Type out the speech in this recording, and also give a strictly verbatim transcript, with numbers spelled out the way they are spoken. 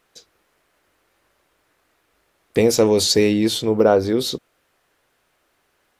Pensa você isso no Brasil,